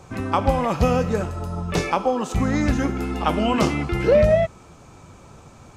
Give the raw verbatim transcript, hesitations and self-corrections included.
I wanna hug you, I wanna squeeze you, I wanna